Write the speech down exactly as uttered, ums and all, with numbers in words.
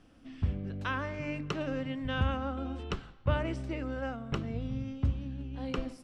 I ain't good enough, but he still love me.